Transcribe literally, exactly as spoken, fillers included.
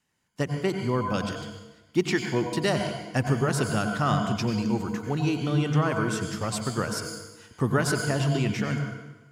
that fit your budget. Get your quote today at Progressive dot com to join the over twenty-eight million drivers who trust Progressive. Progressive Casualty Insurance.